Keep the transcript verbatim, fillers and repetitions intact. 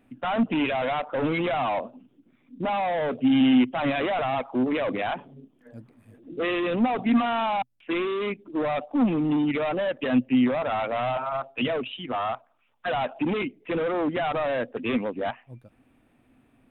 တန်းတီတာကသုံးယောက်နောက်ဒီဆိုင်ရရတာကိုးယောက်ဗျာအေးနောက်ဒီမှာစေဟိုကုမီရောနဲ့ပြန်တီရတာကတယောက်ရှိပါအဲ့ဒါဒီနေ့ကျွန်တော်တို့ရတော့တဲ့တည်င်းပေါ့ဗျာဟုတ်ကဲ့